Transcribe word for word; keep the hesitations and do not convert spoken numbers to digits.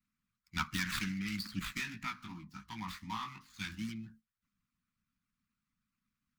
Na pierwszym miejscu Święta Trójca, Tomasz Mann, Celine,